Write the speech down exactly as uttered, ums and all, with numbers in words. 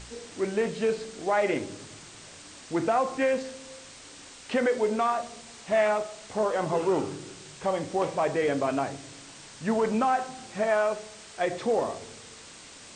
religious writing. Without this, Kemet would not have Per-em-Heru coming forth by day and by night. You would not have a Torah.